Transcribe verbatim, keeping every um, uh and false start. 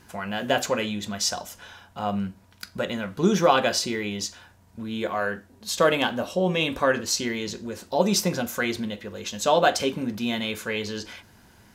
for, and that, that's what I use myself. Um, but in the Blues Raga series, we are starting out the whole main part of the series with all these things on phrase manipulation. It's all about taking the D N A phrases